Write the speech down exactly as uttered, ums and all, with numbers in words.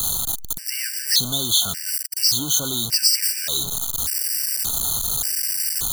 Destination usually A.